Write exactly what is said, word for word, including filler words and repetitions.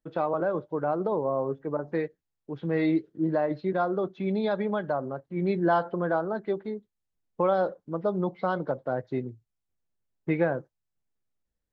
जो चावल है उसको डाल दो, और उसके बाद से उसमें इ- इलायची डाल दो। चीनी अभी मत डालना, चीनी लास्ट में डालना, क्योंकि थोड़ा मतलब नुकसान करता है चीनी। ठीक है।